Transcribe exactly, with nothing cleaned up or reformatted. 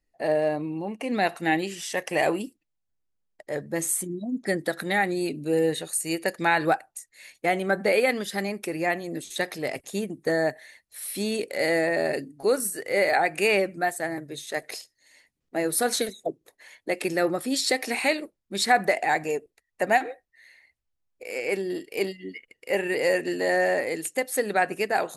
آه، ممكن ما يقنعنيش الشكل قوي. آه، بس ممكن تقنعني بشخصيتك مع الوقت. يعني مبدئيا مش هننكر يعني ان الشكل اكيد آه، في آه، جزء اعجاب مثلا بالشكل، ما يوصلش الحب. لكن لو ما فيش شكل حلو مش هبدأ اعجاب. تمام. ال ال ال الستبس اللي بعد كده او